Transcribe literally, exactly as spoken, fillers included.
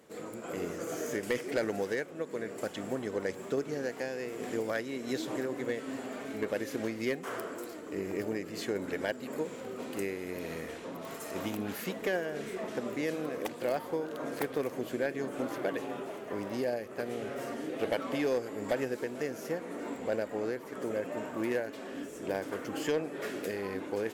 Eh, se mezcla lo moderno con el patrimonio, con la historia de acá de, de Ovalle, y eso creo que me, me parece muy bien. Eh, es un edificio emblemático que dignifica también el trabajo, ¿cierto?, de los funcionarios municipales. Hoy día están repartidos en varias dependencias, van a poder, ¿cierto?, una vez concluida la construcción, eh, poder